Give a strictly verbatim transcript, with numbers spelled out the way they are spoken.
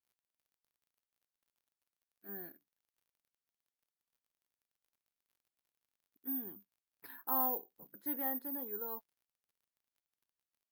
嗯。嗯，哦，这边真的娱乐